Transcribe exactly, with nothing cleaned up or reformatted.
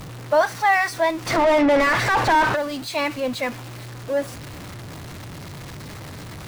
Both players went to win the National Soccer League Championship with